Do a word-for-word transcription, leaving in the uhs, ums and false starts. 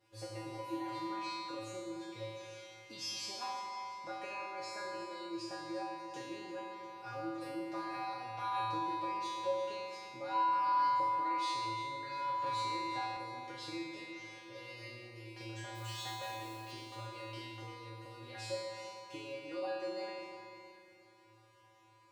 Questo villaggio magico fluye y si se va, va a crear una estabilidad, inestabilidad tremenda a un, un, al propio país, porque va a incorporarse una presidenta o un presidente eh, que no sabemos exactamente quién, todavía quién puede, podría ser, que no va a tener